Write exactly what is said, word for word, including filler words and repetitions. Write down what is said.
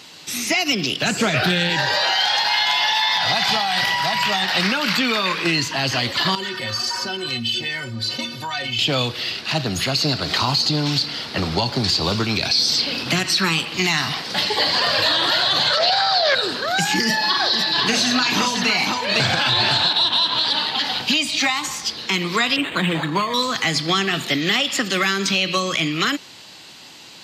seventies. That's right, babe. That's right, that's right. And no duo is as iconic as Sonny and Cher, whose hit variety show had them dressing up in costumes and welcoming celebrity guests. That's right. Now, this is, this is my whole bit. He's dressed and ready for his role as one of the Knights of the Round Table in Monday.